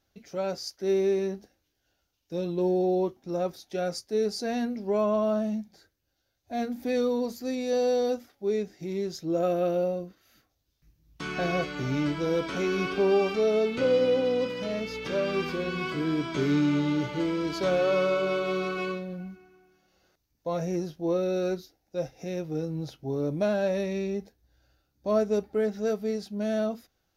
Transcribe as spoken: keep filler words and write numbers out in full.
trusted. The Lord loves justice and right, and fills the earth with his love. Happy the people the Lord has chosen to be his own. By his words the heavens were made, by the breath of his mouth